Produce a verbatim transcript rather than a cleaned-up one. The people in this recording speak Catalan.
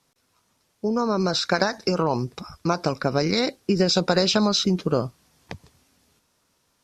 Un home emmascarat irromp, mata el cavaller i desapareix amb el cinturó.